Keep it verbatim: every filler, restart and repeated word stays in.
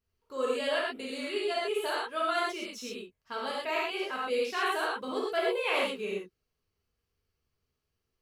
कोरियरक delivery गतिसँ रोमांचित छी। हमर पैकेज अपेक्षासँ बहुत पहिने आबि गेल।